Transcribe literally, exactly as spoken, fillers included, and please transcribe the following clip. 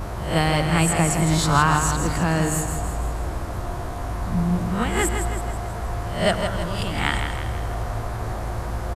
the nice guys finish last, because what is this that we're looking at?